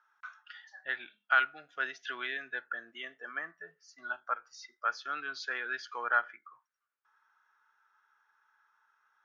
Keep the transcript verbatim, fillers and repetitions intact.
El álbum fue distribuido independientemente, sin la participación de un sello discográfico.